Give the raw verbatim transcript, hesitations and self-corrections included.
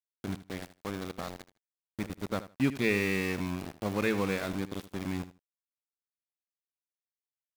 fuori dalle bande. Quindi è stata più che mh, favorevole al mio trasferimento.